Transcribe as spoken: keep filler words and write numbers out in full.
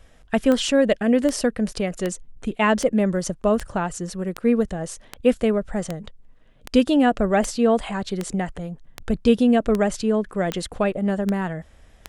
I feel sure that under the circumstances, the absent members of both classes would agree with us if they were present. Digging up a rusty old hatchet is nothing, but digging up a rusty old grudge is quite another matter.